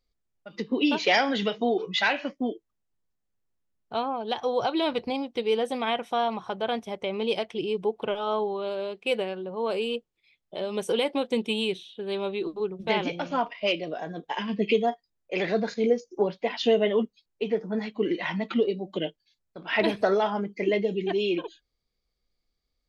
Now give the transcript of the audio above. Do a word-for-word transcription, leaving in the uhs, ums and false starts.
ما بتفوقيش، صح. يعني انا مش بفوق، مش عارفه افوق. اه لا، وقبل ما بتنامي بتبقي لازم عارفة محضرة انت هتعملي اكل ايه بكرة وكده، اللي هو ايه، آه، مسؤوليات ما بتنتهيش زي ما بيقولوا ده فعلا دي يعني. اصعب حاجه بقى، انا بقى قاعده كده، الغدا خلص وارتاح شويه بقى، اقول ايه ده، طب انا هاكل هناكله ايه بكره، طب حاجه هطلعها من الثلاجه بالليل.